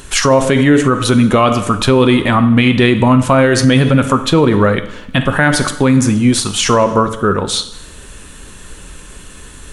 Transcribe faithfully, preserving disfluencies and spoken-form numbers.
Straw figures representing gods of fertility on May Day bonfires may have been a fertility rite, and perhaps explains the use of straw birth girdles.